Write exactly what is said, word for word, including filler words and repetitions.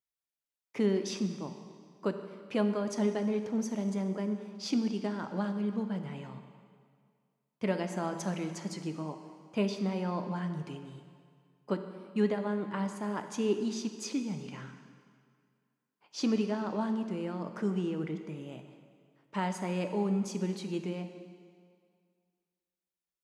그 신복 곧 병거 절반을 통솔한 장관 시므리가 왕을 모반하여 들어가서 저를 쳐 죽이고 대신하여 왕이 되니 곧 유다 왕 아사 제이십칠 년이라. 시므리가 왕이 되어 그 위에 오를 때에 바사의 온 집을 죽이되